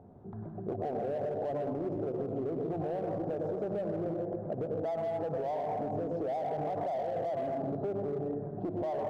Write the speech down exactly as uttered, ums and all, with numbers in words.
Ora, ministra dos Direitos Humanos e da Cidadania, a deputada estadual licenciada Macaé Evaristo, do P T, que fala